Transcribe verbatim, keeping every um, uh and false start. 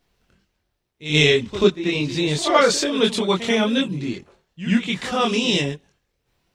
and put things in, sort of similar to what Cam Newton did. You can come in